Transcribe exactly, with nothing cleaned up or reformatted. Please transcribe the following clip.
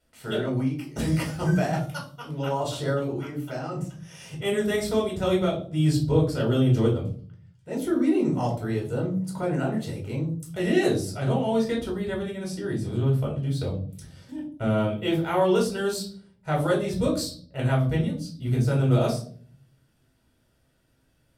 for yeah. a week and come back. And we'll all share what we've found. Andrew, thanks for letting me tell you about these books. I really enjoyed them. Thanks for reading all three of them. It's quite an undertaking. It is. I don't always get to read everything in a series. It was really fun to do so. Um, if our listeners have read these books and have opinions, you can send them to us